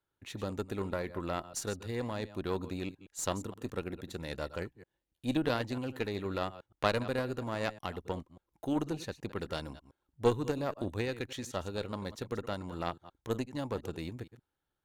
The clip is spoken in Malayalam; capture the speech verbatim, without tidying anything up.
കക്ഷിബന്ധത്തിലുണ്ടായിട്ടുള്ള ശ്രദ്ധേയമായ പുരോഗതിയിൽ സംതൃപ്തി പ്രകടിപ്പിച്ച നേതാക്കൾ ഇരു രാജ്യങ്ങൾക്കിടയിലുള്ള പരമ്പരാഗതമായ അടുപ്പം കൂടുതൽ ശക്തിപ്പെടുത്താനും ബഹുതല ഉഭയകക്ഷി സഹകരണം മെച്ചപ്പെടുത്താനുമുള്ള പ്രതിജ്ഞാബദ്ധതയും വ്യക്തമാക്കി.